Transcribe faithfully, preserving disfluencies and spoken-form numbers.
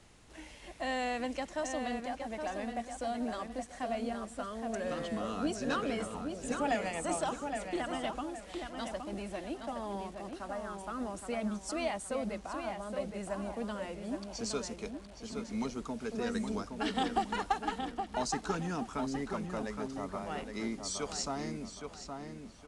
Euh, vingt-quatre heures sur vingt-quatre avec la même personne, mais en plus travailler ensemble. Euh, oui, non, mais c'est quoi la vraie réponse? C'est ça, c'est la vraie réponse. Non, ça fait des années qu'on qu'on travaille ensemble. On s'est habitué à ça au départ, avant d'être des amoureux dans la vie. C'est ça, c'est que, c'est ça. Moi, je veux compléter avec toi. On s'est connus en premier comme collègues de travail. Et sur scène, sur scène,